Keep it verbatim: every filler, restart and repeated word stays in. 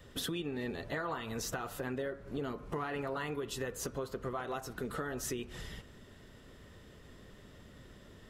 Sweden and Erlang and stuff, and they're, you know, providing a language that's supposed to provide lots of concurrency.